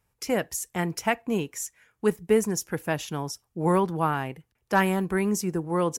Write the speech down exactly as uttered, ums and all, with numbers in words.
tips, and techniques with business professionals worldwide. Diane brings you the world's